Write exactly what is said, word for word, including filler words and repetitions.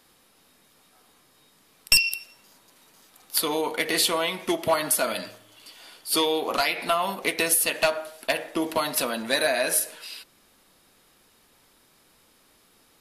So it is showing two point seven. So right now it is set up at two point seven, whereas